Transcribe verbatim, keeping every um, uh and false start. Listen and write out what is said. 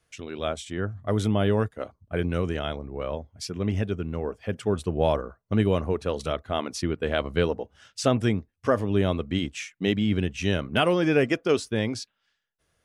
actually last year. I was in Mallorca. I didn't know the island well. I said, let me head to the north, head towards the water. Let me go on hotels dot com and see what they have available. Something preferably on the beach, maybe even a gym. Not only did I get those things,